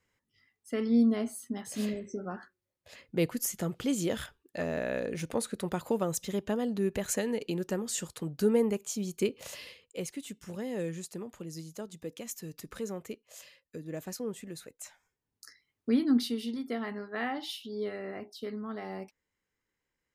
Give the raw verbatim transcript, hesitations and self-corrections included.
Salut Inès, merci de me recevoir. Bah écoute, c'est un plaisir. Heu, je pense que ton parcours va inspirer pas mal de personnes et notamment sur ton domaine d'activité. Est-ce que tu pourrais, heu, justement pour les auditeurs du podcast, heu, te présenter, heu, de la façon dont tu le souhaites? Oui, donc je suis Julie Terranova, je suis euh, actuellement la